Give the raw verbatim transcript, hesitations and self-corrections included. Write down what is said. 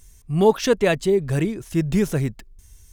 मोक्ष त्याचे घरी सिद्धीसहित।